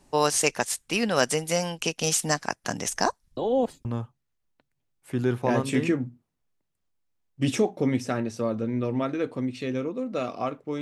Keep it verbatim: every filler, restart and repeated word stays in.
生活っていうのは全然経験してなかったんですか？Of. Ana, filler Yani falan değil. çünkü birçok komik sahnesi var. Hani normalde de komik şeyler olur da ark boyunca